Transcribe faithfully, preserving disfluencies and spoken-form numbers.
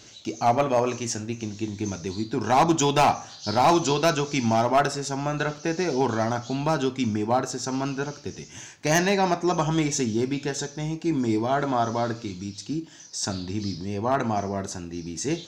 कि आवल बावल की संधि किन किन के मध्य हुई। तो राव जोधा, राव जोधा जो कि मारवाड़ से संबंध रखते थे और राणा कुंभा जो कि मेवाड़ से संबंध रखते थे। कहने का मतलब हम इसे ये भी कह सकते हैं कि मेवाड़ मारवाड़ के बीच की संधि भी, मेवाड़ मारवाड़ संधि भी से